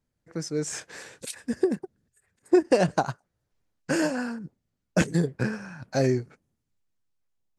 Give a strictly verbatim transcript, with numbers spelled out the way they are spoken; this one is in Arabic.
بس بس. ايوه.